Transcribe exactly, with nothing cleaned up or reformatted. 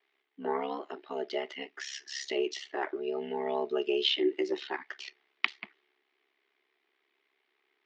Moral apologetics states that real moral obligation is a fact.